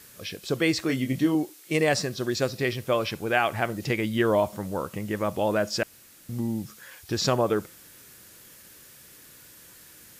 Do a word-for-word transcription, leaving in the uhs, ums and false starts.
So basically, you can do, in essence, a resuscitation fellowship without having to take a year off from work and give up all that, move to some other